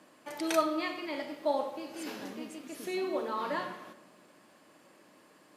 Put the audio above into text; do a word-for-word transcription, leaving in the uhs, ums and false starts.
Trường nha, cái này là cái cột, cái, cái, cái, cái, cái, cái feel của nó đó.